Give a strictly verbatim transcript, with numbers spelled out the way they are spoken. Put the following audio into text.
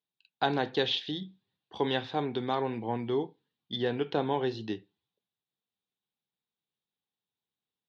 Anna Kashfi, première femme de Marlon Brando, y a notamment résidé.